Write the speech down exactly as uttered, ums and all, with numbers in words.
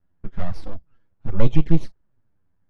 Picasso allegedly